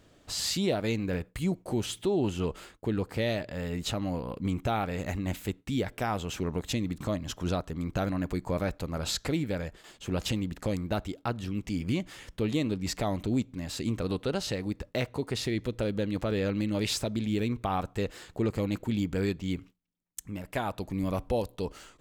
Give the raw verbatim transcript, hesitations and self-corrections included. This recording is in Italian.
sia rendere più costoso quello che è eh, diciamo mintare N F T a caso sulla blockchain di Bitcoin. Scusate, mintare non è poi corretto, andare a scrivere sulla chain di Bitcoin dati aggiuntivi, togliendo il discount witness introdotto da Segwit. Ecco che si potrebbe, a mio parere, almeno ristabilire in parte quello che è un equilibrio di mercato, quindi un rapporto